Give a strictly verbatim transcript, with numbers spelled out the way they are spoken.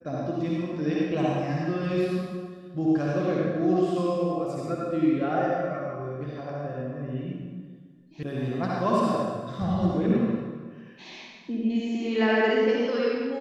tanto tiempo te deje planeando eso, buscando recursos, haciendo actividades para poder viajar hasta Medellín. Se le dieron las cosas. Ah, muy bueno. Sí, sí, la verdad es que estoy